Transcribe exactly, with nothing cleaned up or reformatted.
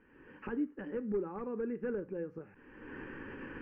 حديث أحب العرب لثلاث لا يصح.